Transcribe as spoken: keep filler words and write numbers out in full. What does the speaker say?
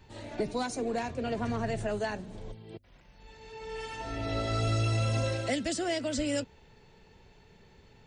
Les puedo asegurar que no les vamos a defraudar. El P S O E ha conseguido